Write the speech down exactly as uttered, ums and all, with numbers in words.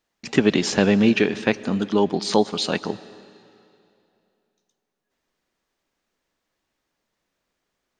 activities have a major effect on the global sulfur cycle.